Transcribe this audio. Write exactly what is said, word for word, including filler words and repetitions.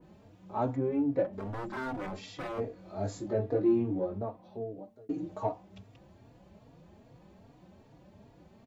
arguing that the movie was shared accidentally will not hold water in court.